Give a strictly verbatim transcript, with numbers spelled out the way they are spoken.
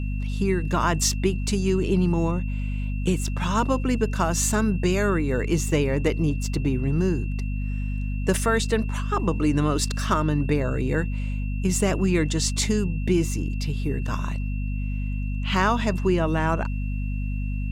hear God speak to you anymore, it's probably because some barrier is there that needs to be removed. The first and probably the most common barrier is that we are just too busy to hear God. How have we allowed